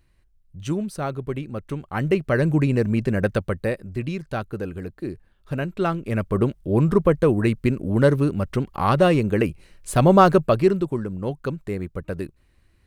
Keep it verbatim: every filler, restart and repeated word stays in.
Zoom சாகுபடி மற்றும் அண்டை பழங்குடியினர் மீது நடத்தப்பட்ட திடீர் தாக்குதல்களுக்கு ஹ்னட்லாங் எனப்படும் ஒன்றுபட்ட உழைப்பின் உணர்வு மற்றும் ஆதாயங்களை சமமாகப் பகிர்ந்து கொள்ளும் நோக்கம் தேவைப்பட்டது.